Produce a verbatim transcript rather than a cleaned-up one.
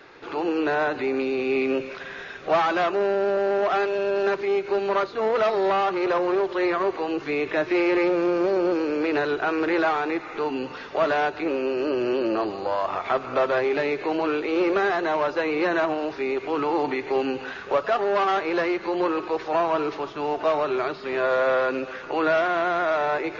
كنتم نادمين. واعلموا أن فيكم رسول الله لو يطيعكم في كثير من الأمر لعنتم ولكن الله حبب إليكم الإيمان وزينه في قلوبكم وكره إليكم الكفر والفسوق والعصيان أولئك